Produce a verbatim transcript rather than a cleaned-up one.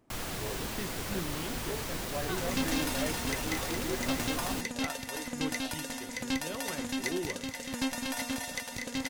Notícia não é boa.